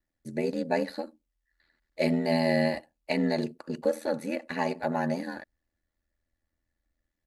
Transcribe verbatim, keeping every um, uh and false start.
بالنسبة لي بايخة، ان ان القصة دي هيبقى معناها